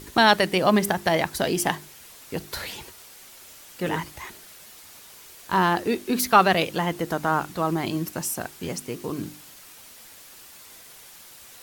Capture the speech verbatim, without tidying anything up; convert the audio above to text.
Me ajateltiin omistaa tämä jakso isäjuttuihin. Kyllä. Lähdetään. Ää, y- yksi kaveri lähetti tota, tuolla meidän Instassa viestiä, kun